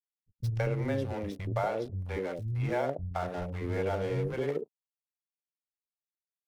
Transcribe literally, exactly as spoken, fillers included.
Termes municipals de Garcia a la Ribera d'Ebre